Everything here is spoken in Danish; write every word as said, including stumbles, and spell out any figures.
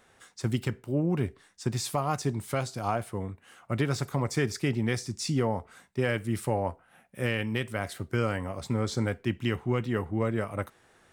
så vi kan bruge det, så det svarer til den første iPhone. Og det, der så kommer til at ske de næste ti år, det er, at vi får øh, netværksforbedringer og sådan noget, sådan at det bliver hurtigere og hurtigere, og der